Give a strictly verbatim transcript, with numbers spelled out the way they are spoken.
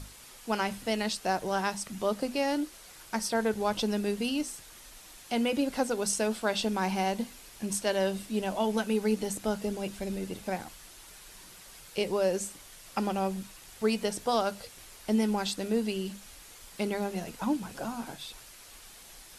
when I finished that last book again, I started watching the movies. And maybe because it was so fresh in my head, instead of, you know, oh, let me read this book and wait for the movie to come out. It was, I'm going to read this book and then watch the movie, and you're going to be like, oh my gosh.